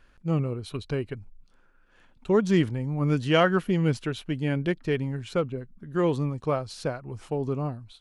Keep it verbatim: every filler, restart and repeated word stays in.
No notice was taken. Towards evening, when the geography mistress began dictating her subject, the girls in the class sat with folded arms.